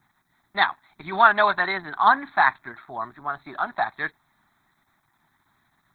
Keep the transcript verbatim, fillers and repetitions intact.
Now, if you want to know what that is in unfactored form, if you want to see it unfactored,